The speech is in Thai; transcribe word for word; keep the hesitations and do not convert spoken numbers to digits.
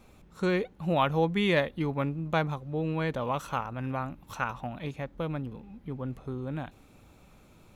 คือหัวโทบี้อ่ะอยู่บนใบผักบุ้งเว้ยแต่ว่าขามันวางขาของไอ้แคทเปอร์มันอยู่อยู่บนพื้นอ่ะ